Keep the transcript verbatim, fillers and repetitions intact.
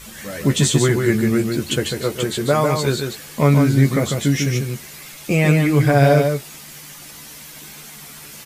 right. which is just a way of getting rid of checks, of checks and balances under the new Constitution. And you have